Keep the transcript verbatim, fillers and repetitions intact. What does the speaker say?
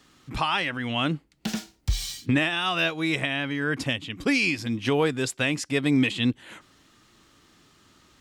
Hi, everyone. Now that we have your attention, please enjoy this Thanksgiving mission